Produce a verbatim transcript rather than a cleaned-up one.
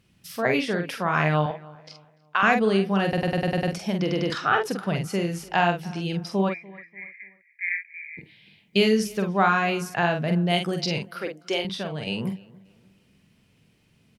Fraser trial, I believe one of the intended consequences of the employer is the rise of a negligent credentialing